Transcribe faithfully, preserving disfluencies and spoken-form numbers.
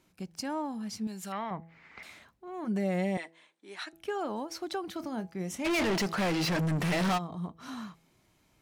겠죠? 하시면서 어, 네. 이 학교, 소정초등학교의 생일을 축하해 주셨는데요.